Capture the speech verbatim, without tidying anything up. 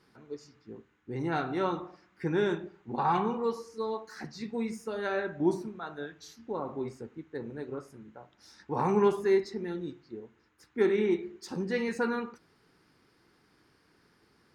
하는 것이죠. 왜냐하면 그는 왕으로서 가지고 있어야 할 모습만을 추구하고 있었기 때문에 그렇습니다. 왕으로서의 체면이 있지요. 특별히 전쟁에서는